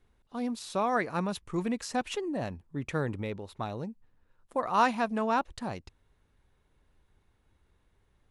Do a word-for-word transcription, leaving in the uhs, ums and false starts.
"I am sorry I must prove an exception, then," returned Mabel, smiling, "for I have no appetite."